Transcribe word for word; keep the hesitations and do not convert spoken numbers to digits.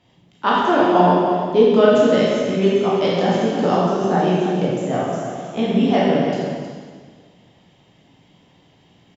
After all, they've gone through the experience of adjusting to our society themselves, and we haven't.